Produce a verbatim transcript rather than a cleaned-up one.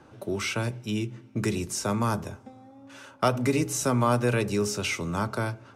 Куша и Грит-Самада. От Грит-Самады родился Шунака,